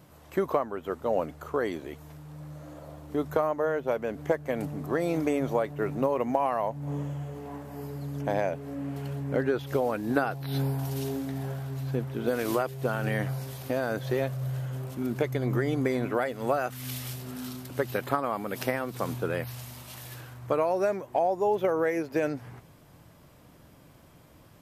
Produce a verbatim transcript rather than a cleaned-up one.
Cucumbers are going crazy. Cucumbers, I've been picking green beans like there's no tomorrow. I had, they're just going nuts. See if there's any left on here. Yeah, see it? I've been picking green beans right and left. I picked a ton of them. I'm going to can some today. But all them, all those are raised in